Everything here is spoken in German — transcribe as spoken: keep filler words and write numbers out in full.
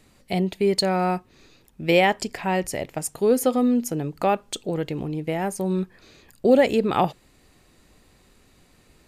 entweder vertikal zu etwas Größerem, zu einem Gott oder dem Universum oder eben auch